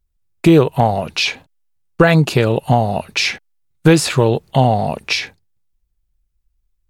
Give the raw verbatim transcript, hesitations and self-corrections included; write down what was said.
gill arch, branchial arch, visceral arch.